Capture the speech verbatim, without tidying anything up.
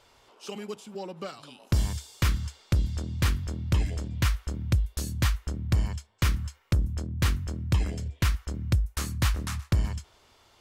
Show me what you all about. Come on. Come on. Come on.